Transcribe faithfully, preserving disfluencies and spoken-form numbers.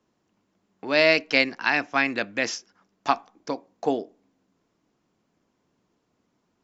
where can I find the best Pak Thong Ko